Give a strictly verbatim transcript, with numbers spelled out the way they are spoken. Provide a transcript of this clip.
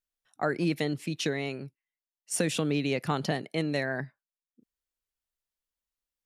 are even featuring social media content in their